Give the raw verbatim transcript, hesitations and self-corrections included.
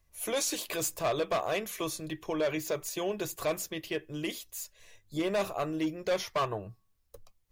Flüssigkristalle beeinflussen die Polarisation des transmittierten Lichts je nach anliegender Spannung.